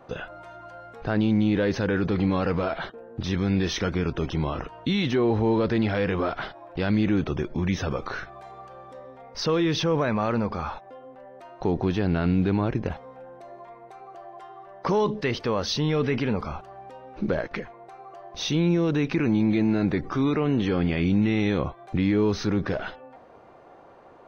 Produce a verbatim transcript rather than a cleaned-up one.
他人に依頼される時もあれば、自分で仕掛ける時もある。いい情報が手に入れば、闇ルートで売りさばく。そういう商売もあるのか。ここじゃ何でもありだ。コウって人は信用できるのか。バカ。信用できる人間なんて空論城にはいねえよ。利用するか。